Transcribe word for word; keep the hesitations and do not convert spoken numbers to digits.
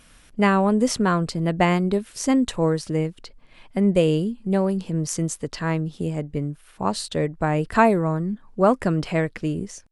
Now on this mountain a band of centaurs lived, and they, knowing him since the time he had been fostered by Chiron, welcomed Heracles.